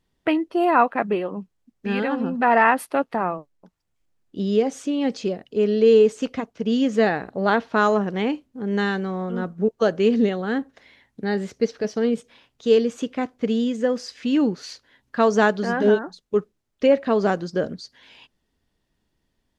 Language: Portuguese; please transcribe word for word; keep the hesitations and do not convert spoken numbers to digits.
pentear o cabelo. Vira um Aham. embaraço total. E assim, ó, tia, ele cicatriza, lá fala, né, na, no- na Hum. bula dele lá, nas especificações, que ele cicatriza os fios causados Aham. danos, por ter causado os danos.